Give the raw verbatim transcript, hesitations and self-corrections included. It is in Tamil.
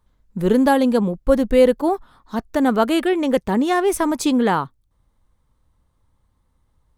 விருந்தாளிங்க முப்பது பேருக்கும் அத்தன வகைகள் நீங்க தனியாவே சமைச்சீங்களா?